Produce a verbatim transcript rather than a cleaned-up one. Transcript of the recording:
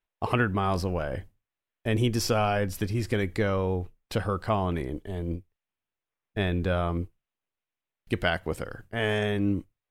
a hundred miles away, and he decides that he's going to go to her colony and and, and um, get back with her. And